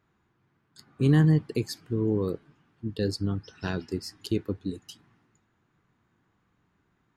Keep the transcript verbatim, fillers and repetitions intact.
Internet Explorer does not have this capability.